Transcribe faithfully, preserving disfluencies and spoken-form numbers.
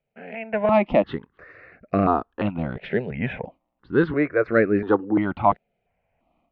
kind of eye-catching. Uh, and they're extremely useful. So this week, that's right, ladies and gentlemen, we are talking